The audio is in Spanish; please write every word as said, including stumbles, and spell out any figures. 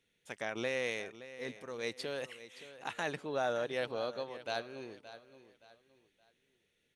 sacarle el provecho al jugador y al juego como tal.